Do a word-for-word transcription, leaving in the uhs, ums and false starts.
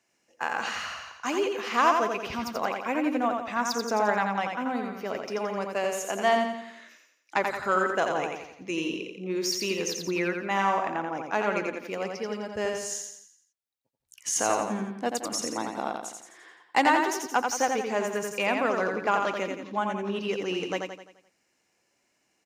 Uh, I have, like, accounts, but, like, I don't even know what the passwords are, and I'm like, "I don't even feel like dealing with this." And then I've heard that, like, the news feed is weird now, and I'm like, "I don't even feel like dealing with this." So, Mm. that's mostly my thoughts. And I'm just upset because this Amber Alert, we got, like, a one immediately, like